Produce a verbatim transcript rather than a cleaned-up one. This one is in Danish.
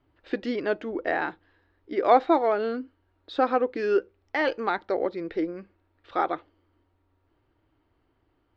Fordi når du er i offerrollen, så har du givet al magt over dine penge fra dig.